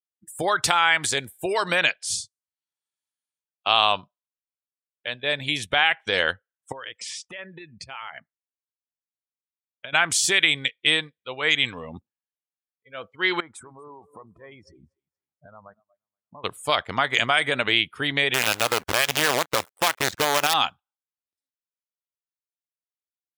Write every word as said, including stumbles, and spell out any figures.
four times in four minutes. Um, and then he's back there for extended time. And I'm sitting in the waiting room, you know, three weeks removed from Daisy. And I'm like, motherfuck, am I, am I going to be cremated in another pen here? What the fuck is going on?